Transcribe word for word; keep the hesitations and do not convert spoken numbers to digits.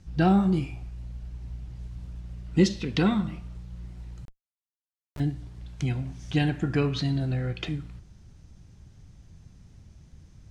Donnie, Mister Donnie. And, you know, Jennifer goes in and there are two